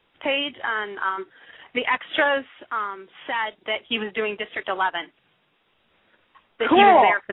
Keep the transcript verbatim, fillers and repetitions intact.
page, and um, the extras um, said that he was doing District eleven. That cool. he was there for